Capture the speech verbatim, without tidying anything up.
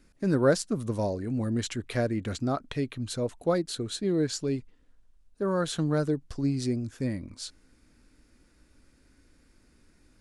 In the rest of the volume, where Mister Caddy does not take himself quite so seriously, there are some rather pleasing things.